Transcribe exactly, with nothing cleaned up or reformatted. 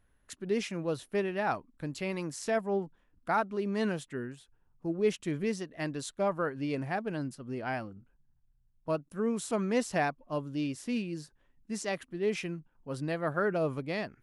expedition was fitted out, containing several godly ministers who wished to visit and discover the inhabitants of the island. But through some mishap of the seas, this expedition was never heard of again.